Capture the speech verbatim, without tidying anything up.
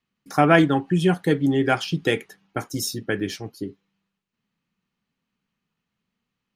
Il travaille dans plusieurs cabinets d'architectes, participe à des chantiers.